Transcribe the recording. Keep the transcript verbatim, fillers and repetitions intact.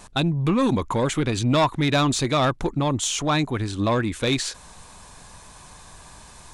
And Bloom, of course, with his knock-me-down cigar, putting on swank with his lordy face.